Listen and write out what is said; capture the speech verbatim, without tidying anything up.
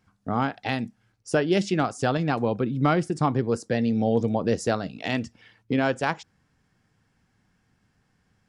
right? And so, yes, you're not selling that well, but most of the time people are spending more than what they're selling. And, you know, it's actually